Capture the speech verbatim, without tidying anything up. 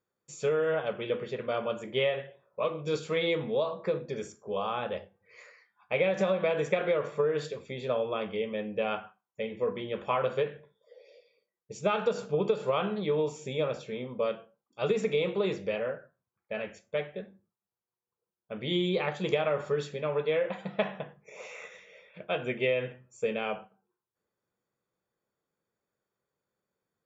Sir, I really appreciate it, man. Once again, welcome to the stream. Welcome to the squad. I gotta tell you, man, this gotta be our first official online game, and uh, thank you for being a part of it. It's not the smoothest run you will see on a stream, but at least the gameplay is better than expected. And we actually got our first win over there. Once again, sign up.